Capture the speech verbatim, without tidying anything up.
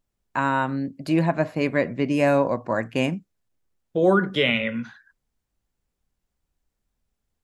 Um, do you have a favorite video or board game? Board game.